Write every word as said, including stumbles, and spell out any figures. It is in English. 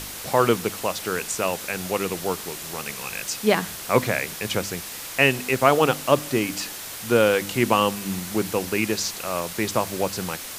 part of the cluster itself, and what are the workloads running on it? Yeah. Okay, interesting. And if I want to update the K-bomb with the latest uh, based off of what's in my